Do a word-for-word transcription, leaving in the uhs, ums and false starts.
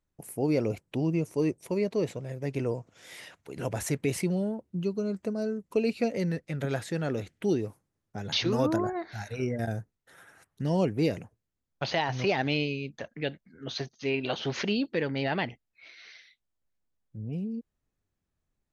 fobia a los estudios, fobia, fobia a todo eso. La verdad que lo, pues, lo pasé pésimo yo con el tema del colegio en, en relación a los estudios, a las Chu. notas, las tareas. No, olvídalo. O sea, No, sí, a mí, t- yo no sé si lo sufrí, pero me iba mal. ni